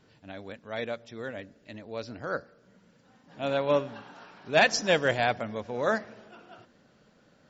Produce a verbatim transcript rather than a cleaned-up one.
And I went right up to her, and, I, and it wasn't her. I thought, well, that's never happened before.